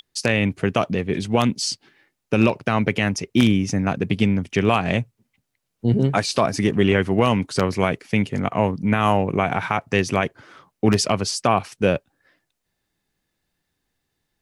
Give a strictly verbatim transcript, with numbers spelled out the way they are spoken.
staying productive. It was once the lockdown began to ease in like the beginning of July, mm-hmm. I started to get really overwhelmed because I was like thinking like, oh, now like I had, there's like all this other stuff that